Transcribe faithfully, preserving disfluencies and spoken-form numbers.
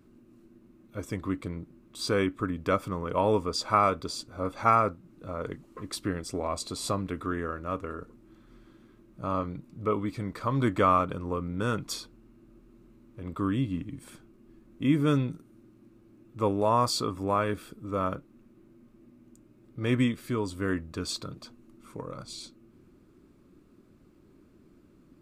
I think we can say pretty definitely all of us had to have had uh, experienced loss to some degree or another. Um, but we can come to God and lament and grieve even the loss of life that maybe feels very distant for us.